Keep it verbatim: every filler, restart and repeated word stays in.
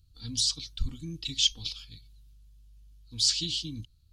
Амьсгал түргэн тэгш болохыг, өмсхийхийн